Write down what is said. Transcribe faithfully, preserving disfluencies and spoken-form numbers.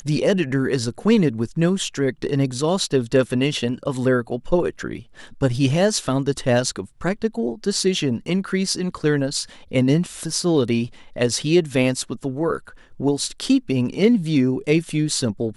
The editor is acquainted with no strict and exhaustive definition of lyrical poetry, but he has found the task of practical decision increase in clearness and in facility as he advanced with the work, whilst keeping in view a few simple